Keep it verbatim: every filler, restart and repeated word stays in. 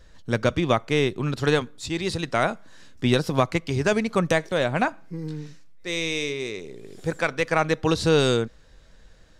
ਲੱਗਾ ਵੀ ਵਾਕਈ ਉਹਨੇ ਥੋੜ੍ਹਾ ਜਿਹਾ ਸੀਰੀਅਸ ਲਿੱਤਾ ਵੀ ਯਾਰ ਵਾਕਈ ਕਿਸੇ ਦਾ ਵੀ ਨਹੀਂ ਕੰਟੈਕਟ ਹੋਇਆ ਹੈ ਨਾ। ਅਤੇ ਫਿਰ ਕਰਦੇ ਕਰਾਉਂਦੇ ਪੁਲਿਸ